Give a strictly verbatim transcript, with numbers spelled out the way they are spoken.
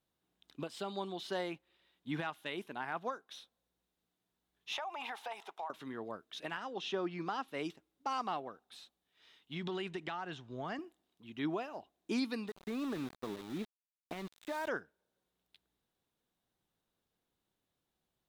But someone will say, you have faith and I have works. Show me your faith apart from your works, and I will show you my faith by my works. You believe that God is one? You do well. Even the demons believe and shudder.